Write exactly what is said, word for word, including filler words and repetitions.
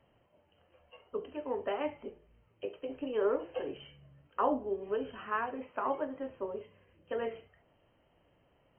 O que, que acontece é que tem crianças, algumas raras, salvas exceções, que elas